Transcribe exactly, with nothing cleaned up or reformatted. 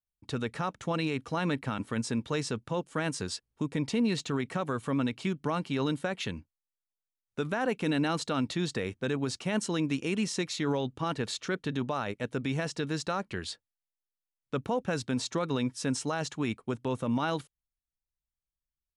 to the COP twenty-eight climate conference in place of Pope Francis, who continues to recover from an acute bronchial infection. The Vatican announced on Tuesday that it was canceling the eighty-six-year-old pontiff's trip to Dubai at the behest of his doctors. The Pope has been struggling since last week with both a mild